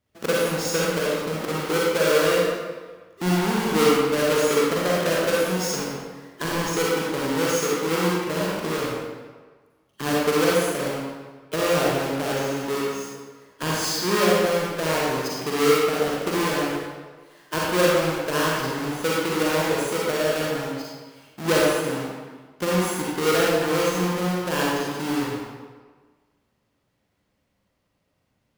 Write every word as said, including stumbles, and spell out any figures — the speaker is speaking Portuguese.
para a função dela compreender que ela é inútil para você trabalhar para a função, a não ser que quando você foi campeão. A criação é a vontade de Deus. A sua vontade criou para criar. A tua vontade não foi criada separadamente. E assim, tem-se ter a mesma vontade que eu.